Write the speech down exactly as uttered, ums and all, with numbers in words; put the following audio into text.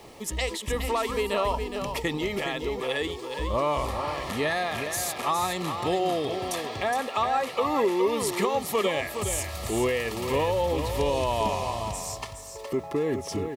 It's extra flaming hot. Can you handle the heat? Oh, yes, I'm bald. And I ooze confidence with Bald Force. The pizza.